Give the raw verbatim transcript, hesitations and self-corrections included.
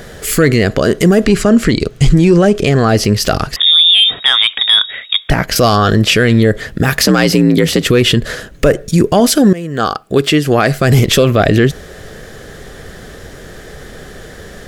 For example, it might be fun for you, and you like analyzing stocks, tax law, and ensuring you're maximizing your situation, but you also may not, which is why financial advisors